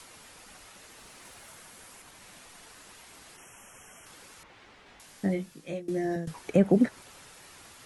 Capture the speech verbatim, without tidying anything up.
Em em cũng